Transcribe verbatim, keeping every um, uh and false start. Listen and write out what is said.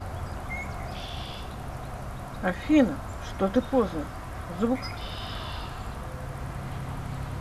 афина что ты поздно звук